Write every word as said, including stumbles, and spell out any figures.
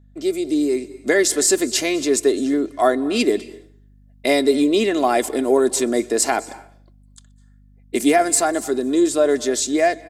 give you the very specific changes that you are needed and that you need in life in order to make this happen. If you haven't signed up for the newsletter just yet,